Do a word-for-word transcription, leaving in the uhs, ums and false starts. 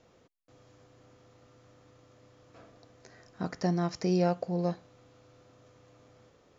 октонавты и акула